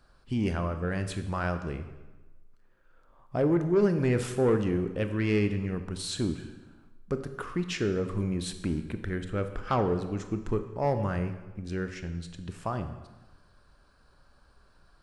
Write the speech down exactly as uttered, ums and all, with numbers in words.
He, however, answered mildly, "I would willingly afford you every aid in your pursuit, but the creature of whom you speak appears to have powers which would put all my exertions to defiance."